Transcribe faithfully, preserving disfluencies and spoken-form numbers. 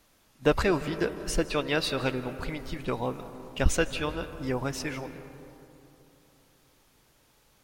D'après Ovide, Saturnia serait le nom primitif de Rome, car Saturne y aurait séjourné.